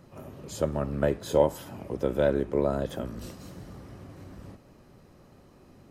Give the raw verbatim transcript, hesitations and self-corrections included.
Someone makes off with a valuable item.